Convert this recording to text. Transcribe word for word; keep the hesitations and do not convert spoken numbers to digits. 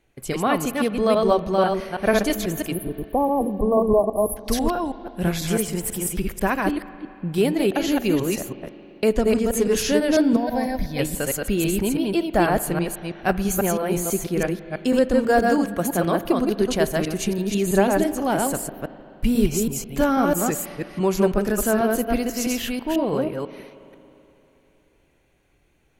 тематики, бла-бла-бла, рождественский бла-бла-бла. Кто? Рождественский спектакль? Генри оживился. Это будет совершенно новая пьеса с песнями и танцами, объясняла мисс Секира. И в этом году в постановке будут участвовать ученики из разных классов. Песни, танцы. Можно покрасоваться перед всей школой.